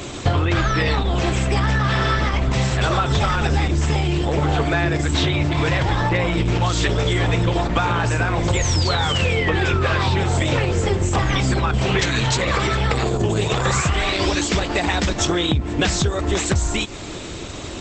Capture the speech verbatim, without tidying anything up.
Sleeping. And I'm not trying to be over dramatic or cheesy, but every day and month and year that goes by that I don't get to where I believe that I should be, I'm keeping my spirit changing. Fully understand what it's like to have a dream. Not sure if you'll succeed.